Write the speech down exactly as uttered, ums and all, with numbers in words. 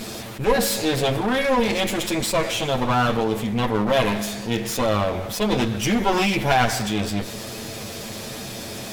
This is a really interesting section of the Bible if you've never read it. It's uh, some of the Jubilee passages. If